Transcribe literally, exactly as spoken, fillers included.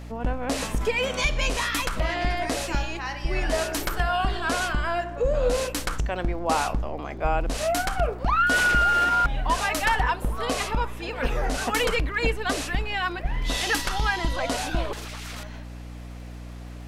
Whatever. Skinny dipping, guys! We look so hot. Ooh. It's gonna be wild. Oh my god. Oh my god, I'm sick. I have a fever. forty degrees and I'm drinking. I'm in a pool and it's like.